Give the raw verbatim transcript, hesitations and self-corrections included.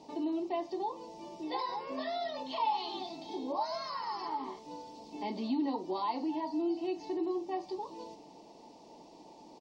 The Moon Festival? The mooncake! Wow! And do you know why we have mooncakes for the Moon Festival?